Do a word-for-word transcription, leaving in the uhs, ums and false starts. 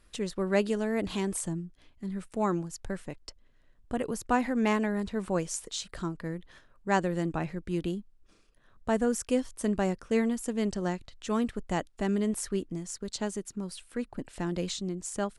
features were regular and handsome, and her form was perfect. But it was by her manner and her voice that she conquered, rather than by her beauty. By those gifts and by a clearness of intellect, joined with that feminine sweetness which has its most frequent foundation in self